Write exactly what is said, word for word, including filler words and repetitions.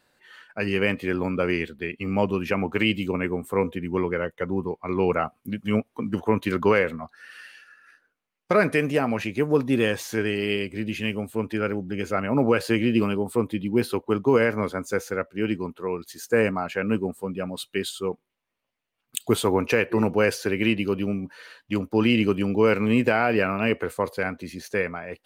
agli eventi dell'Onda Verde in modo, diciamo, critico nei confronti di quello che era accaduto allora, nei confronti del governo. Però intendiamoci, che vuol dire essere critici nei confronti della Repubblica Islamica? Uno può essere critico nei confronti di questo o quel governo senza essere a priori contro il sistema, cioè noi confondiamo spesso questo concetto. Uno può essere critico di un, di un politico, di un governo in Italia, non è che per forza è antisistema, è